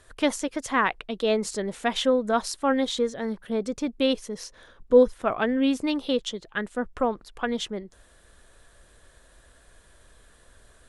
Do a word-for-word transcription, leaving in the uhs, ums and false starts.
anarchistic attack against an official thus furnishes an accredited basis both for unreasoning hatred and for prompt punishment.